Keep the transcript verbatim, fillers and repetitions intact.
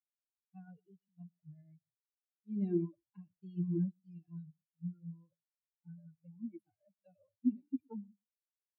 how each of us are, you know, at the mercy of who our families are. So, you know,